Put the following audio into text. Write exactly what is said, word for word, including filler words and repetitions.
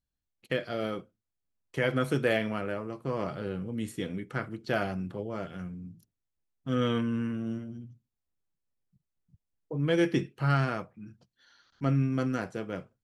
แค่เออแคสนักแสดงมาแล้วแล้วก็เออก็มีเสียงวิพากษ์วิจารณ์เพราะว่าเออเออคนไม่ได้ติดภาพมันมันอาจจะแบบ